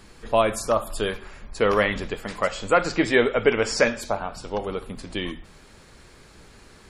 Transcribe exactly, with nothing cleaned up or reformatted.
applied stuff to, to a range of different questions. That just gives you a, a bit of a sense, perhaps, of what we're looking to do.